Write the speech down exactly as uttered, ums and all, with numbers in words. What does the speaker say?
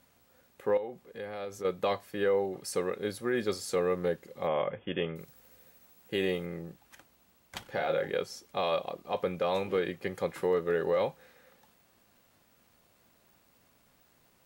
probe. It has a dark field. It's really just a ceramic uh, heating heating pad, I guess, uh, up and down, but you can control it very well.